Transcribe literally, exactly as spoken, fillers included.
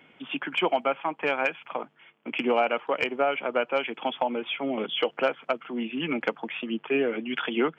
Pisciculture en bassin terrestre. Donc il y aurait à la fois élevage, abattage et transformation euh, sur place à Plouisy, donc à proximité euh, du Trieux.